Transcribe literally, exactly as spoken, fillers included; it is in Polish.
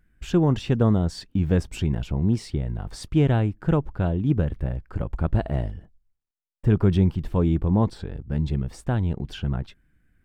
Przyłącz się do nas i wesprzyj naszą misję na wspieraj kropka liberte kropka p l. Tylko dzięki Twojej pomocy będziemy w stanie utrzymać